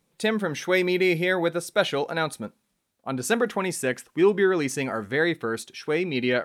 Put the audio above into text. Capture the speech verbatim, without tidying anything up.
Tim from Shui Media here with a special announcement. On December twenty-sixth, we will be releasing our very first Shui Media